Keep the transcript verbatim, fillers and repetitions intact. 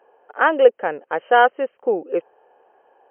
Anglican Ashasi School